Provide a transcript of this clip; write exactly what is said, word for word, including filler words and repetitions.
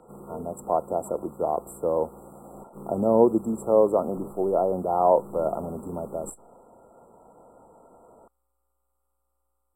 our next podcast that we drop. So I know the details aren't going to be fully ironed out, but I'm going to do my best.